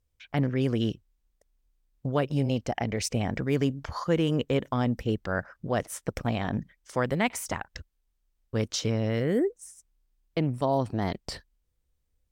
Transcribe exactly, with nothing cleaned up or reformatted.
and really what you need to understand, really putting it on paper. What's the plan for the next step, which is involvement.